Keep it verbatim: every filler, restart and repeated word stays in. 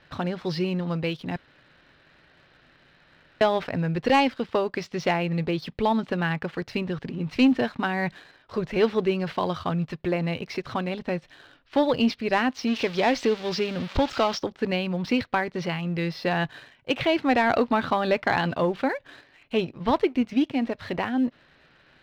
gewoon heel veel zin om een beetje naar mezelf en mijn bedrijf gefocust te zijn en een beetje plannen te maken voor twintig drieëntwintig. Maar goed, heel veel dingen vallen gewoon niet te plannen. Ik zit gewoon de hele tijd vol inspiratie. Ik heb juist heel veel zin om een podcast op te nemen, om zichtbaar te zijn. Dus uh, ik geef me daar ook maar gewoon lekker aan over. Hey, wat ik dit weekend heb gedaan,